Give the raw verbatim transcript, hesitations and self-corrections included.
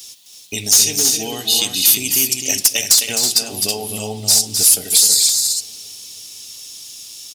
In a civil war he defeated and expelled Vonones the First.